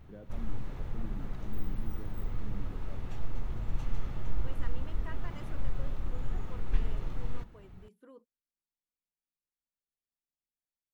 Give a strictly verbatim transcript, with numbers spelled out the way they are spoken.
Crea también esa comunidad muy, muy buena de la comunidad local. Pues a mí me encantan esos métodos incluidos porque uno pues disfruta